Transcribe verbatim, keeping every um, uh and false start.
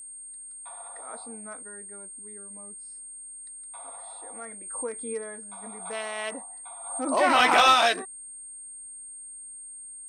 Gosh, I'm not very good with Wii remotes. Oh shit, I'm not gonna be quick either. This is gonna be bad. Oh, oh my god!